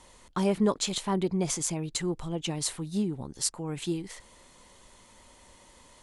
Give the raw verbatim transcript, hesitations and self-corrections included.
I have not yet found it necessary to apologize for you on the score of youth.